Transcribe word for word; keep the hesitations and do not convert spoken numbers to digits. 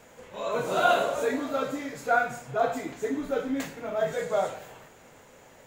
Sengu Dachi stands. Dachi. Sengu Dachi means, you know, right leg back.